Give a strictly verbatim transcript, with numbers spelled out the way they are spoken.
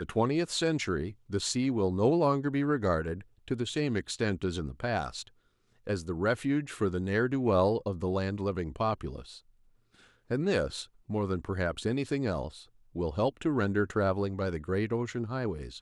the twentieth century, the sea will no longer be regarded, to the same extent as in the past, as the refuge for the ne'er-do-well of the land-living populace. And this, more than perhaps anything else, will help to render traveling by the great ocean highways